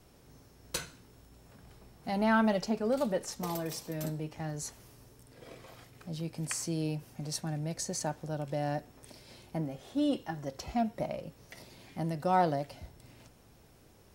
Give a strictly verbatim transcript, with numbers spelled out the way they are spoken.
And now I'm going to take a little bit smaller spoon because, as you can see, I just want to mix this up a little bit. And the heat of the tempeh and the garlic